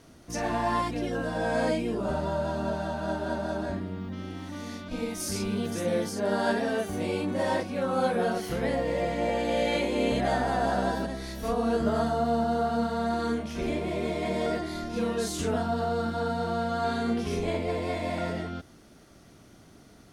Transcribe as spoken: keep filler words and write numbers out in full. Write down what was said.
Spectacular you are. It seems there's not a thing that you're afraid of. For long, kid, you're strong, kid.